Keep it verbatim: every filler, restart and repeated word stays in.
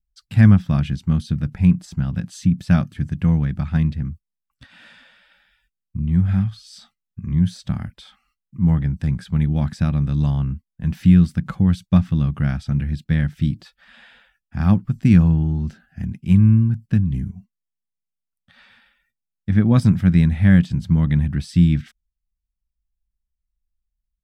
camouflages most of the paint smell that seeps out through the doorway behind him. New house, new start, Morgan thinks when he walks out on the lawn and feels the coarse buffalo grass under his bare feet. Out with the old and in with the new. If it wasn't for the inheritance Morgan had received